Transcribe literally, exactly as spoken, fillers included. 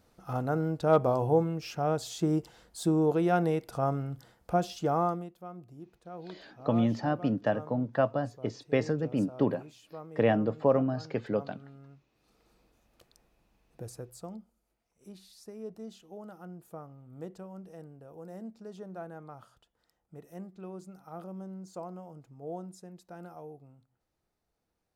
Ananta Bahum Shashi Suryanetram Pashyami Tvam Dipta. Comienza a pintar con capas espesas de pintura, creando formas que flotan. Übersetzung. Ich sehe dich ohne Anfang, Mitte und Ende, unendlich in deiner Macht. Mit endlosen Armen, Sonne und Mond sind deine Augen.